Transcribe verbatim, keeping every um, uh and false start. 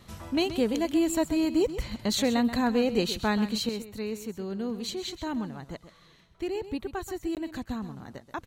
මේ ගෙවිලා ගිය සතියේදීත් ශ්‍රී ලංකාවේ දේශපාලනික ක්ෂේත්‍රයේ සිදුවුණු විශේෂතා මොනවද? තිරේ පිටුපස තියෙන කතා මොනවද? අපි